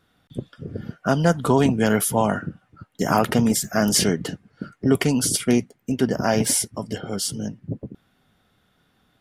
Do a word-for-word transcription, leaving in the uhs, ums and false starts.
"I'm not going very far," the alchemist answered, looking straight into the eyes of the herdsman.